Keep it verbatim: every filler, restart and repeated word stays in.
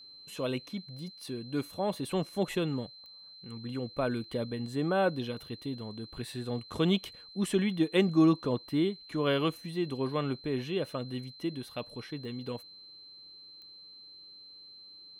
sur l'équipe dite de France et son fonctionnement. N'oublions pas le cas Benzema, déjà traité dans de précédentes chroniques, ou celui de N'Golo Kanté, qui aurait refusé de rejoindre le P S G afin d'éviter de se rapprocher d'amis d'enfance.